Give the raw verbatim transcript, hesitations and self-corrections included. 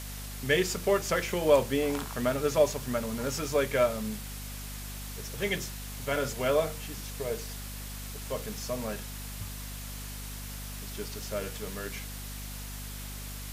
may support sexual well-being for men. This is also for men and women. This is like, um, it's, I think it's Venezuela. Jesus Christ, the fucking sunlight has just decided to emerge.